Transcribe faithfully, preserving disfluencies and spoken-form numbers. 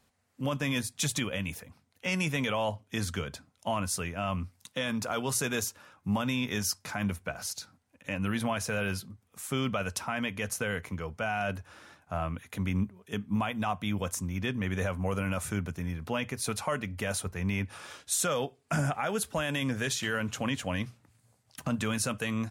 one thing is just do anything. Anything at all is good, honestly. Um, and I will say this, money is kind of best. And the reason why I say that is food, by the time it gets there, it can go bad. Um, it can be, it might not be what's needed. Maybe they have more than enough food, but they needed blankets. So it's hard to guess what they need. So I was planning this year in twenty twenty on doing something